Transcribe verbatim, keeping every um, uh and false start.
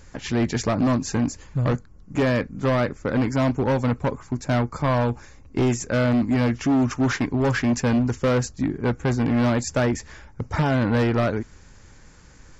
actually just like nonsense. No. I get like for an example of an apocryphal tale, Carl, is um, you know George Washington, the first uh, president of the United States, apparently like